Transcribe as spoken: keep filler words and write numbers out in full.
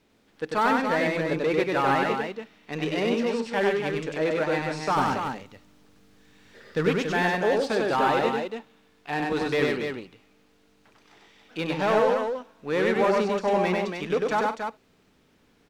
The time came when the beggar died, and the angels carried him to Abraham's side. The rich man also died and was buried. In hell, where he was in torment, he looked up